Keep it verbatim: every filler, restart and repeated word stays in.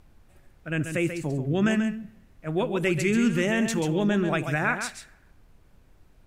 an unfaithful woman. And what would they do then to a woman like that?